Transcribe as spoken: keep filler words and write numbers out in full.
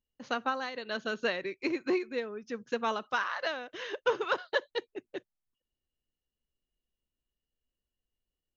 Essa Valéria nessa série, entendeu? Tipo, que você fala, para!